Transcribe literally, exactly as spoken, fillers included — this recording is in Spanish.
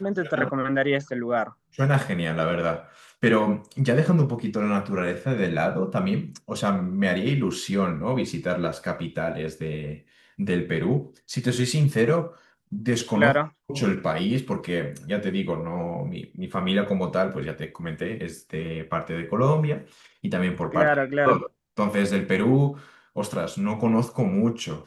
Realmente te recomendaría este lugar. Suena genial, la verdad. Pero ya dejando un poquito la naturaleza de lado, también, o sea, me haría ilusión, ¿no? Visitar las capitales de, del Perú. Si te soy sincero, desconozco Claro. mucho el país porque, ya te digo, no, mi, mi familia como tal, pues ya te comenté, es de parte de Colombia y también por parte Claro, de claro. todo. Entonces, del Perú, ostras, no conozco mucho.